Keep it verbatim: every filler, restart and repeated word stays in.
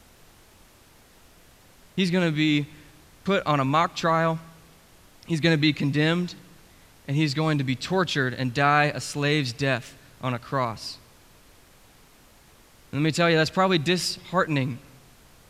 He's going to be put on a mock trial. He's going to be condemned, and he's going to be tortured and die a slave's death on a cross. And let me tell you, that's probably disheartening